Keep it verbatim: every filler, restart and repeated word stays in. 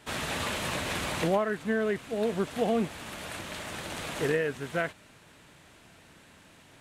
The water's nearly overflowing. It is. It's actually